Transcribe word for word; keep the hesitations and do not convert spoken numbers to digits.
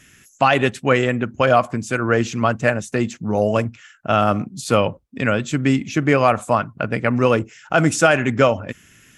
fight its way into playoff consideration. Montana State's rolling. Um, so, you know, it should be, should be a lot of fun. I think I'm really, I'm excited to go.